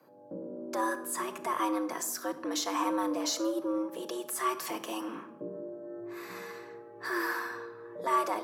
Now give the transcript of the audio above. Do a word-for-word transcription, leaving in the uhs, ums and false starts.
Dort zeigte einem das rhythmische Hämmern der Schmieden, wie die Zeit verging. Leider